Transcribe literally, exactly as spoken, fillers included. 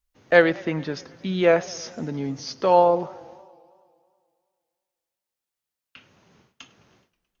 everything just E S, and then you install.